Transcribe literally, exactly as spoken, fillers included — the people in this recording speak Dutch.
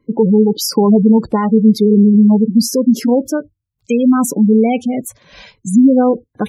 Alcohol op school hebben ook daar eventuele mening over. Dus zo die grote thema's, ongelijkheid, zie je wel, dat